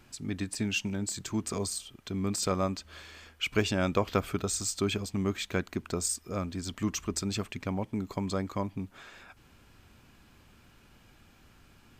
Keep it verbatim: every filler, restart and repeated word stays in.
des Medizinischen Instituts aus dem Münsterland sprechen ja doch dafür, dass es durchaus eine Möglichkeit gibt, dass äh, diese Blutspritze nicht auf die Klamotten gekommen sein konnten.